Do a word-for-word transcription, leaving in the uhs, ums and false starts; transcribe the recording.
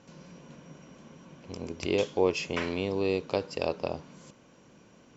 где очень милые котята